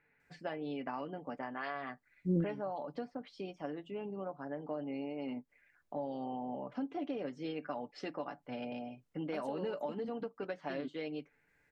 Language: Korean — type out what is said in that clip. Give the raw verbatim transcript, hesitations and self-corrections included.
수단이 나오는 거잖아. 그래서 음, 어쩔 수 없이 자율주행으로 가는 거는, 어, 선택의 여지가 없을 것 같아. 근데 맞아. 어느, 어느 그건 정도 급의 그렇지. 자율주행이